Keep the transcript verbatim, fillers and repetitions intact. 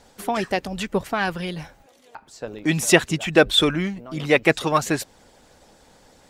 L'enfant est attendu pour fin avril. Une certitude absolue, il y a quatre-vingt-seize